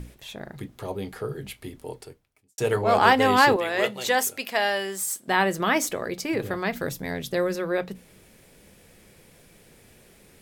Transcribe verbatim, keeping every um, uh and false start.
Sure. We'd probably encourage people to consider well, whether I know they should I would, be just to... because that is my story, too, yeah. from my first marriage. There was a rep-